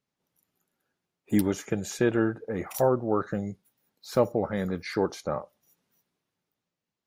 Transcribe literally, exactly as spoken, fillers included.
He was considered a hard-working, supple-handed shortstop.